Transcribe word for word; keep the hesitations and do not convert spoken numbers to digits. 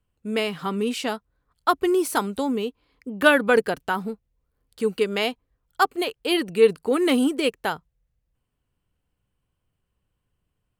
میں ہمیشہ اپنی سمتوں میں گڑبڑ کرتا ہوں کیونکہ میں اپنے ارد گرد کو نہیں دیکھتا۔